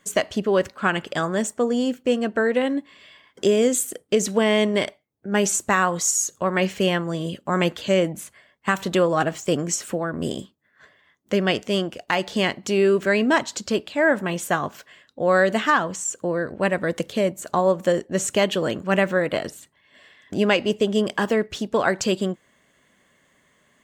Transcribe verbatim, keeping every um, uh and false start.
that people with chronic illness believe being a burden is, is when my spouse or my family or my kids have to do a lot of things for me. They might think I can't do very much to take care of myself or the house or whatever, the kids, all of the, the scheduling, whatever it is. You might be thinking other people are taking